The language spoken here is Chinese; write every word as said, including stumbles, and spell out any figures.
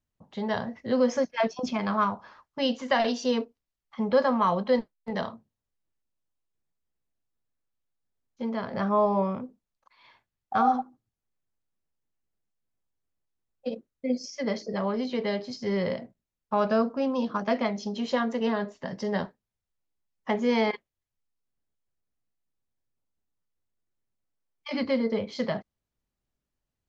真的，如果涉及到金钱的话，会制造一些很多的矛盾的，真的。然后，啊，对，对是的，是的，我就觉得就是好的闺蜜、好的感情就像这个样子的，真的。反正，对对对对对，是的，